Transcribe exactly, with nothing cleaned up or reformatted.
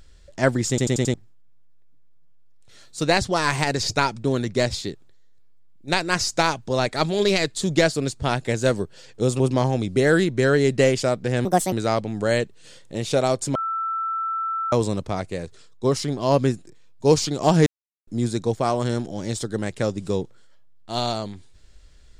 Every single thing. So that's why I had to stop doing the guest shit. Not not stop, but like I've only had two guests on this podcast ever. It was was my homie Barry, Barry a Day. Shout out to him. Go stream his album Red, and shout out to my I was on the podcast. Go stream all his, go stream all his music. Go follow him on Instagram at Kelly Goat. Um,